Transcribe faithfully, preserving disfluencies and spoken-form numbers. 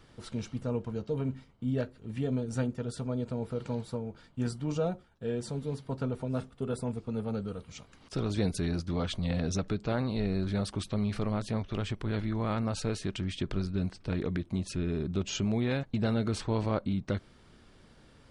w szpitalu powiatowym i jak wiemy, zainteresowanie tą ofertą są, jest duże, sądząc po telefonach, które są wykonywane do ratusza. Coraz więcej jest właśnie zapytań w związku z tą informacją, która się pojawiła na sesji. Oczywiście prezydent tej obietnicy dotrzymuje i danego słowa i tak